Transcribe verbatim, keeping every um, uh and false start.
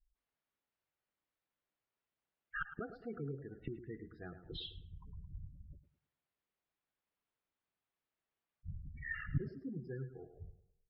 Let's take a look at a few pig examples. This is an example